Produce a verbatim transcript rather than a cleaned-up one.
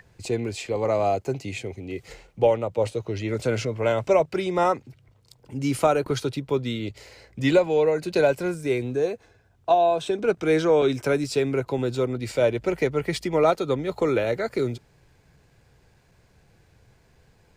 dicembre ci lavorava tantissimo, quindi buono, a posto così, non c'è nessun problema. Però prima di fare questo tipo di, di lavoro in tutte le altre aziende ho sempre preso il tre dicembre come giorno di ferie. Perché? Perché stimolato da un mio collega che un